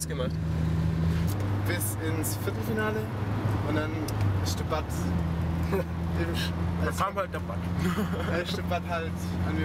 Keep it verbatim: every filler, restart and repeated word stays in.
gemacht. Bis ins Viertelfinale und dann Stübat. Da kam halt der Bad. Stübat halt an